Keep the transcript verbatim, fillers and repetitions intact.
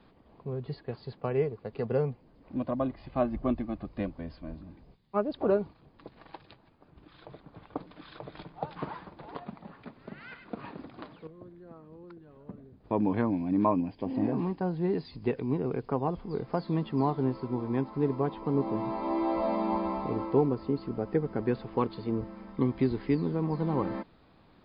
Como eu disse, que esses parelhos, vai quebrando. Um trabalho que se faz de quanto em quanto tempo é esse mesmo? Uma vez por ano. Olha, olha, olha. Pode morrer um animal numa situação é, dessa? Muitas vezes. O cavalo facilmente morre nesses movimentos quando ele bate com a nuca. Ele tomba assim, se ele bater com a cabeça forte assim num piso firme, ele vai morrer na hora.